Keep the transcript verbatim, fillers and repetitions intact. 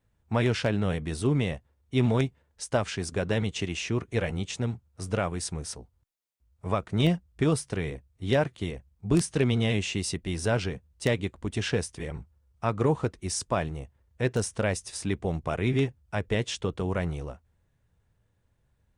мое шальное безумие и мой, ставший с годами чересчур ироничным, здравый смысл. В окне пестрые, яркие, быстро меняющиеся пейзажи, тяги к путешествиям, а грохот из спальни, эта страсть в слепом порыве, опять что-то уронила.